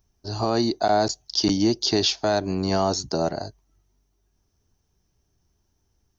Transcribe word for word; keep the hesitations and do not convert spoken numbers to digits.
چیزهایی است که یک کشور نیاز دارد